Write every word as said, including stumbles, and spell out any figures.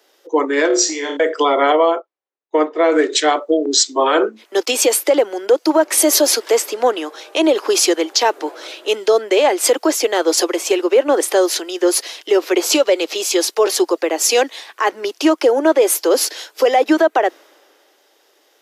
con él si él declaraba contra de Chapo Guzmán. Noticias Telemundo tuvo acceso a su testimonio en el juicio del Chapo, en donde, al ser cuestionado sobre si el gobierno de Estados Unidos le ofreció beneficios por su cooperación, admitió que uno de estos fue la ayuda para